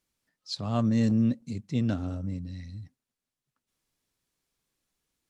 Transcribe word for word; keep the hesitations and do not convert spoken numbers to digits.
Swamin iti namine.